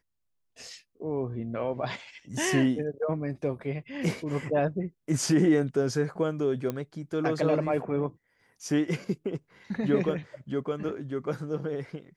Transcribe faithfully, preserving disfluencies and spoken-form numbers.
Uy, no, va. En Sí, ese momento, ¿qué? ¿Uno qué hace? sí, entonces cuando yo me quito los Saca el arma del audífonos, juego. sí, yo, cua- yo cuando, yo cuando me,